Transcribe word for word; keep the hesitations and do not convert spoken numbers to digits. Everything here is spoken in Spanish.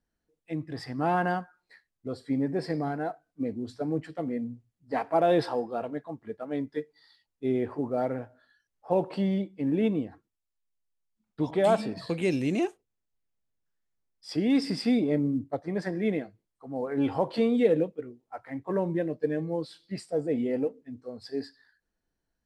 entre semana, los fines de semana, me gusta mucho también, ya para desahogarme completamente, eh, jugar hockey en línea. ¿Tú ¿Hockey, qué haces? ¿Hockey en línea? Sí, sí, sí, en patines en línea, como el hockey en hielo, pero acá en Colombia no tenemos pistas de hielo, entonces